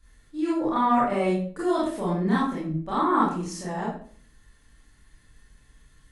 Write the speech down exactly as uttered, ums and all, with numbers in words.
You are a good-for-nothing bug, he said.